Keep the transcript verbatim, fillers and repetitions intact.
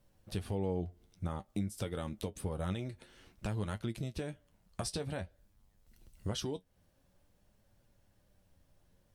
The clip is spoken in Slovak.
follow na Instagram Top for Running, tak ho nakliknite a ste v hre. Vašu